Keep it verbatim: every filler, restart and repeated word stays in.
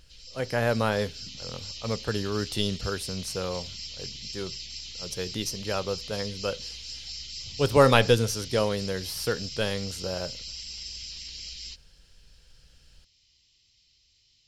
like I have my, I don't know, I'm a pretty routine person, so I do, I'd say, a decent job of things. But with where my business is going, there's certain things that